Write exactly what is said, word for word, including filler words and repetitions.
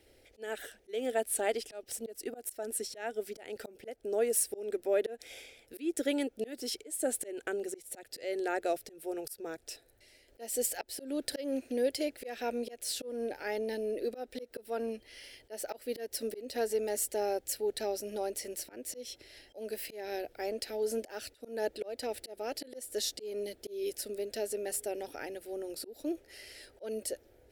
nach längerer Zeit, ich glaube, es sind jetzt über zwanzig Jahre, wieder ein komplett neues Wohngebäude. Wie dringend nötig ist das denn angesichts der aktuellen Lage auf dem Wohnungsmarkt? Das ist absolut dringend nötig. Wir haben jetzt schon einen Überblick gewonnen, dass auch wieder zum Wintersemester zweitausendneunzehn zwanzig ungefähr eintausendachthundert Leute auf der Warteliste stehen, die zum Wintersemester noch eine Wohnung suchen. Und